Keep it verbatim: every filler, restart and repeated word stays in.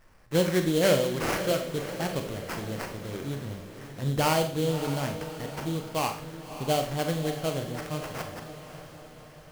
Judge Ribeiro was struck with apoplexy yesterday evening and died during the night at two o'clock without having recovered his consciousness.